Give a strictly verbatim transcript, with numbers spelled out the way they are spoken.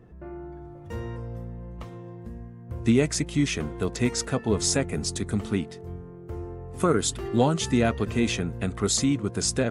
The execution though takes couple of seconds to complete. First, launch the application and proceed with the steps